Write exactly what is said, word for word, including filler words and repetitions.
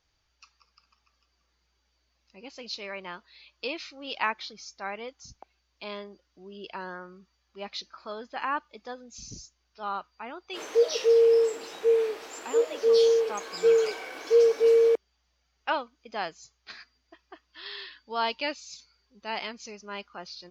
I guess I can show you right now. If we actually start it and we um we actually close the app, it doesn't stop. I don't think I don't think we'll stop the music. Oh, it does. Well, I guess that answers my question.